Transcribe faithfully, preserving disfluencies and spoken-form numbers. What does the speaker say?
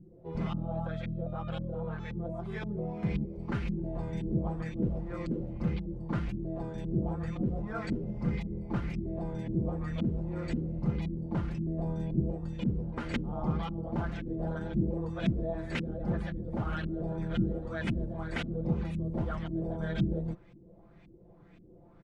Mas a gente anda pra trás, mas mesmo assim eu mas mesmo assim eu mas mesmo assim eu mas mesmo assim eu a vontade de brilhar na vida no progresso e aí recebe do pai, do excesso, mas eu tô nem social, uma perseverança